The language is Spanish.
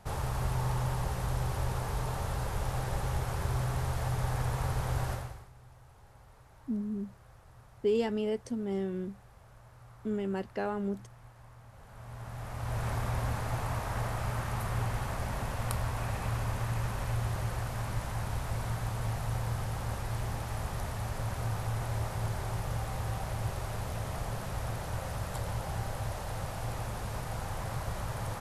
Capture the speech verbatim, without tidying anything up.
Mm, Sí, a mí de esto me, me marcaba mucho.